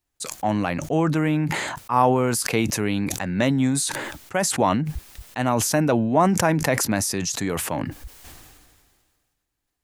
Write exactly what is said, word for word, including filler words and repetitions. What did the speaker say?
online ordering, hours, catering, and menus, press one and I'll send a one-time text message to your phone.